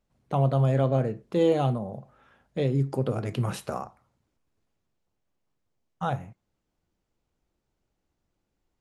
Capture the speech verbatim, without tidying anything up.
たまたま選ばれて、あの、えー行くことができました。はい。